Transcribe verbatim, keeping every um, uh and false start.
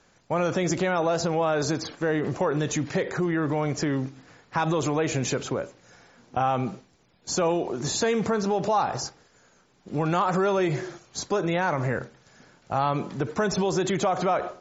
One of the things that came out of the lesson was it's very important that you pick who you're going to have those relationships with. Um, so the same principle applies. We're not really splitting the atom here. Um, the principles that you talked about